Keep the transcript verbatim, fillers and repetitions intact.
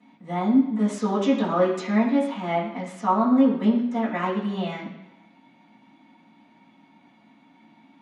Then the soldier dolly turned his head and solemnly winked at Raggedy Ann.